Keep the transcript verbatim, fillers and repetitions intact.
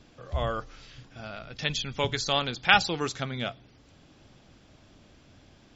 our uh, attention focused on is Passover is coming up.